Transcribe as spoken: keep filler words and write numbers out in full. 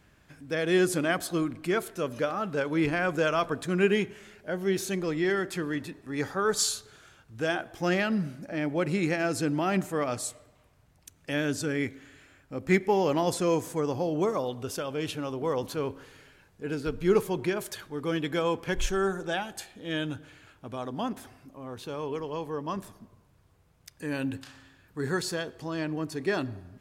That is an absolute gift of God, that we have that opportunity every single year to re- rehearse that plan and what he has in mind for us as a, a people, and also for the whole world, the salvation of the world. So it is a beautiful gift. We're going to go picture that in about a month or so, a little over a month, and rehearse that plan once again.